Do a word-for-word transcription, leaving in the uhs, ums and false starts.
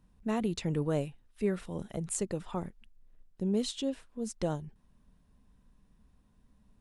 Maddie turned away, fearful and sick of heart. The mischief was done.